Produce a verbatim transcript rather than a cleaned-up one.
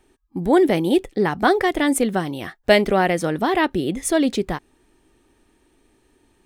Bun venit la Banca Transilvania! Pentru a rezolva rapid solicitarea